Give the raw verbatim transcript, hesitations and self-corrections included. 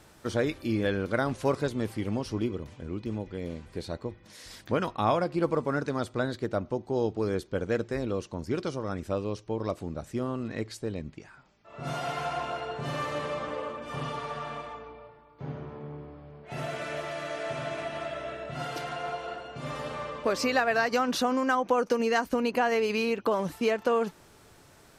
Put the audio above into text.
Pues ahí, y el gran Forges me firmó su libro, el último que, que sacó. Bueno, ahora quiero proponerte más planes que tampoco puedes perderte, los conciertos organizados por la Fundación Excelentia. Pues sí, la verdad, John, son una oportunidad única de vivir conciertos